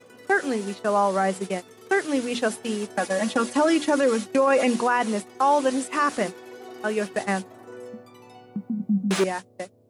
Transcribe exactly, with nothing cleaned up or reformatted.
Certainly we shall all rise again. Certainly we shall see each other, and shall tell each other with joy and gladness all that has happened. Alyosha answered. Enthusiastic.